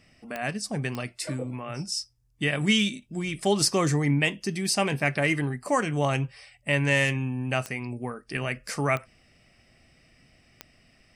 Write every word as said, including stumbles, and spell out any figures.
bad. It's only been like two months. Yeah, we, we, full disclosure, we meant to do some. In fact, I even recorded one, and then nothing worked. It, like, corrupted.